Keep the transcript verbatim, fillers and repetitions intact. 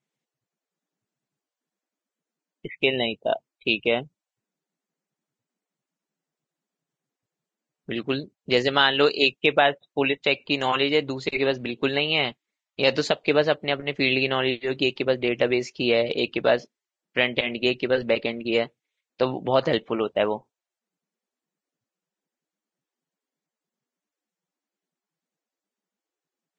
Skill नहीं था, ठीक है। बिल्कुल। जैसे मान लो एक के पास फुल स्टैक की नॉलेज है, दूसरे के पास बिल्कुल नहीं है, या तो सबके पास अपने अपने फील्ड की नॉलेज हो कि एक के पास डेटाबेस की है, एक के पास फ्रंट एंड की है, एक के पास बैक एंड की है, तो वो बहुत हेल्पफुल होता है वो।